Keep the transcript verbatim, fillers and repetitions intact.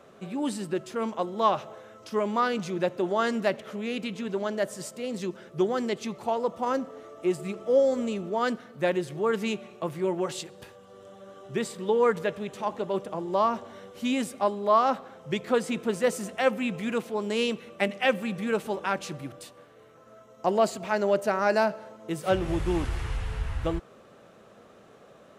uses the term Allah to remind you that the one that created you, the one that sustains you, the one that you call upon is the only one that is worthy of your worship. This Lord that we talk about, Allah, He is Allah because He possesses every beautiful name and every beautiful attribute. Allah subhanahu wa ta'ala is Al-Wudud.